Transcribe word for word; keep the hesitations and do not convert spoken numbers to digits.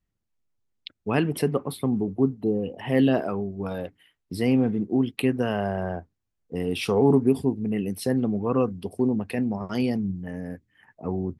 وهل بتصدق أصلا بوجود هالة أو زي ما بنقول كده شعور بيخرج من الإنسان لمجرد دخوله مكان معين، أو